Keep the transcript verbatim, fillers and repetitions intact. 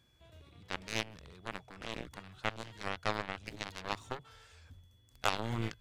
y también, eh, bueno, con él, con Hamlin, lleva a cabo las líneas de bajo, aún